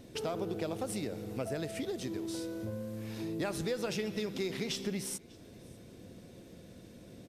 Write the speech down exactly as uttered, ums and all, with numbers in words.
Gostava do que ela fazia, mas ela é filha de Deus. E às vezes a gente tem o que? Restrição.